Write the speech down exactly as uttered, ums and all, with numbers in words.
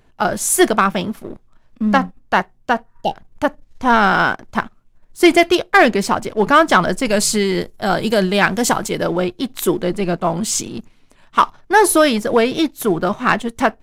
呃四个八分音符，哒哒哒哒哒哒哒。所以在第二个小节，我刚刚讲的这个是呃一个两个小节的为一组的这个东西。好，那所以为一组的话，就它